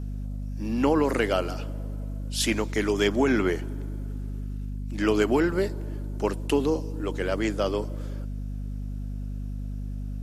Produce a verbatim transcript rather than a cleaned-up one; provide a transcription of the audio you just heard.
no lo regala, sino que lo devuelve. Lo devuelve por todo lo que le habéis dado